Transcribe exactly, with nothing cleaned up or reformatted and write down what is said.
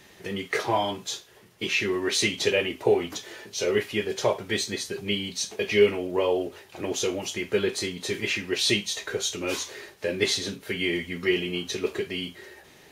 then you can't issue a receipt at any point. So if you're the type of business that needs a journal roll and also wants the ability to issue receipts to customers, then this isn't for you. You really need to look at the